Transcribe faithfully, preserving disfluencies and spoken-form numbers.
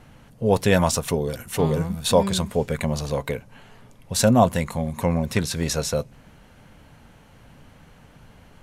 återigen massa frågor, frågor mm. saker mm. som påpekar massa saker. Och sen allting kommer kom till så visar sig att